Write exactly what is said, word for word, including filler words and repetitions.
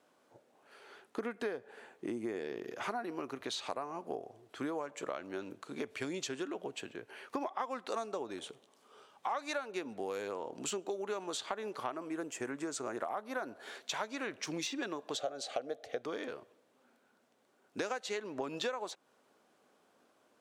그럴 때 이게 하나님을 그렇게 사랑하고 두려워할 줄 알면 그게 병이 저절로 고쳐져요. 그럼 악을 떠난다고 돼 있어. 악이란 게 뭐예요? 무슨 꼭 우리가 뭐 살인, 간음 이런 죄를 지어서가 아니라 악이란 자기를 중심에 놓고 사는 삶의 태도예요. 내가 제일 먼저라고